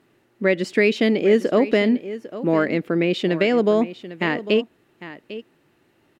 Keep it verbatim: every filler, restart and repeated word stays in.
Registration is open. More information available at